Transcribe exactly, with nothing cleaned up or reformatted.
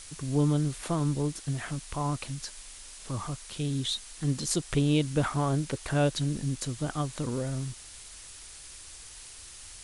The woman fumbled in her pocket for her keys and disappeared behind the curtain into the other room.